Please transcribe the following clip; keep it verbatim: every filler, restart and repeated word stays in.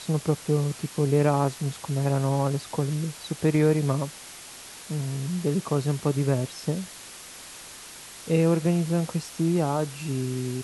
sono proprio tipo l'Erasmus, come erano alle scuole superiori, ma mh, delle cose un po' diverse. E organizzano questi viaggi